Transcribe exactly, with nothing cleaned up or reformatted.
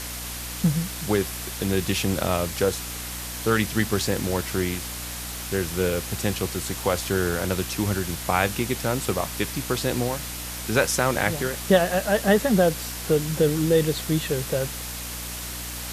mm-hmm. with an addition of just thirty-three percent more trees. There's the potential to sequester another two hundred five gigatons, so about fifty percent more. Does that sound accurate? Yeah, yeah I, I think that's the, the latest research that